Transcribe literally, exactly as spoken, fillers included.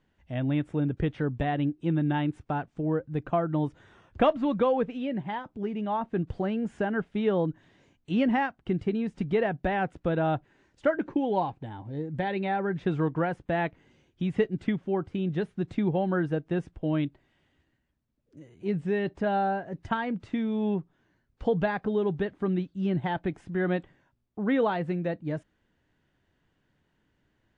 And Lance Lynn, the pitcher, batting in the ninth spot for the Cardinals. Cubs will go with Ian Happ leading off and playing center field. Ian Happ continues to get at bats, but uh, starting to cool off now. Batting average has regressed back. He's hitting two fourteen, just the two homers at this point. Is it uh, time to pull back a little bit from the Ian Happ experiment, realizing that, yes,